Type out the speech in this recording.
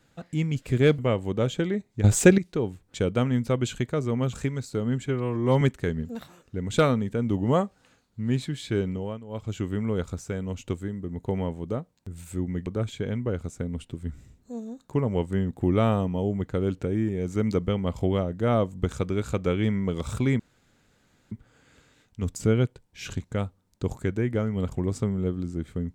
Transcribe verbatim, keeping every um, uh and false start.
אם יקרה בעבודה שלי, יעשה לי טוב. כשאדם נמצא בשחיקה, זה אומר שחיים מסוימים שלו לא מתקיימים. נכון. למשל, אני אתן דוגמה, מישהו שנורא נורא חשובים לו יחסי אנוש טובים במקום העבודה, והוא מגבודה שאין בה יחסי אנוש טובים. כולם רבים עם כולם, ההוא מקלל תאי, זה מדבר מאחורי הגב, בחדרי חדרים מרחלים. נוצרת שחיקה תוך כדי, גם אם אנחנו לא שמים לב לזה לפעמים.